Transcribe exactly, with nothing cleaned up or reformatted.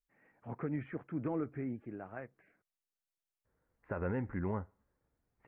reconnu surtout dans le pays qui l'arrête. Ça va même plus loin.